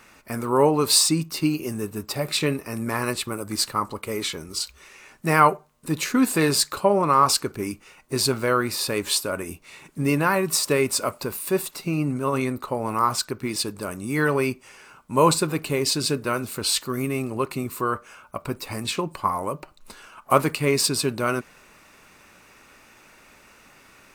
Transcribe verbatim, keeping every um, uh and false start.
and the role of C T in the detection and management of these complications. Now, the truth is, colonoscopy is a very safe study. In the United States, up to fifteen million colonoscopies are done yearly. Most of the cases are done for screening, looking for a potential polyp. Other cases are done